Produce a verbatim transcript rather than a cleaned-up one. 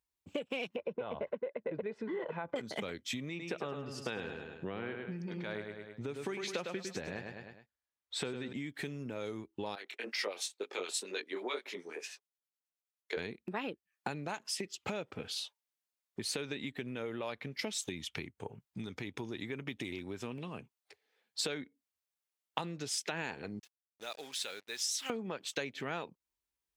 No, this is what happens, folks. You need to understand, right? Okay, the free stuff is there so that you can know, like, and trust the person that you're working with. Okay, right, and that's its purpose. Is so that you can know, like, and trust these people and the people that you're going to be dealing with online. So understand that also there's so much data out